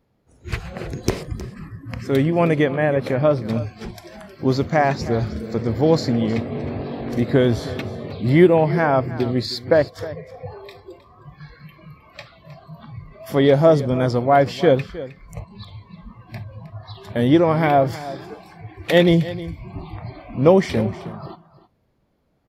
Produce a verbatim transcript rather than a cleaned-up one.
So you want to get mad at your husband, who's a pastor, for divorcing you because you don't have the respect for your husband as a wife should, and you don't have any notion